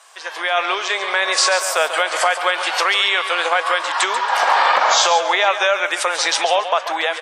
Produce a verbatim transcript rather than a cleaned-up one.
That we are losing many sets, uh, twenty-five twenty-three or twenty-five twenty-two, so we are there, the difference is small, but we have